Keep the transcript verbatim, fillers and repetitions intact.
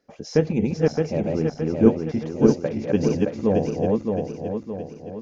Presenting an extra cavity located to the space beneath the floor.